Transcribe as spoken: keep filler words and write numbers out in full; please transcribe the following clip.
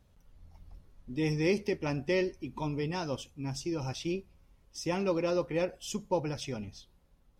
Desde este plantel y con venados nacidos allí, se han logrado crear subpoblaciones.